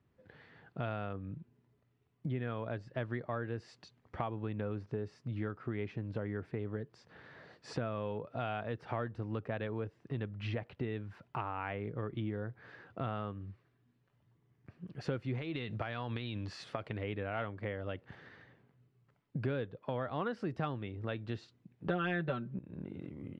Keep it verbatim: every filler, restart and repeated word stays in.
Um, you know, as every artist probably knows this, your creations are your favorites. So uh, it's hard to look at it with an objective eye or ear. Um, so if you hate it, by all means, fucking hate it. I don't care. Like, good. Or honestly tell me. Like, just don't, don't